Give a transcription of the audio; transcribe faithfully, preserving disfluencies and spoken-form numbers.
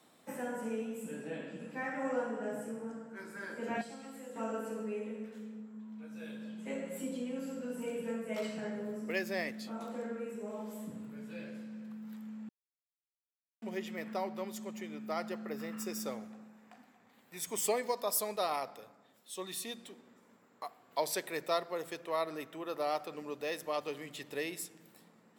Santos Reis. Presente. Ricardo Rolando da Silva. Presente. Sebastião Macedola da Silveira. Presente. Sidnilson dos Reis Donizete Cardoso. Presente. Walter Luiz Lopes. Presente. No regimental, damos continuidade à presente sessão. Discussão e votação da ata. Solicito ao secretário para efetuar a leitura da ata número dez barra dois mil e vinte e três,